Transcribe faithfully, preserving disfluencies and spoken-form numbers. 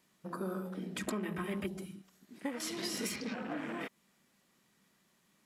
Donc, euh, du coup, on n'a pas répété.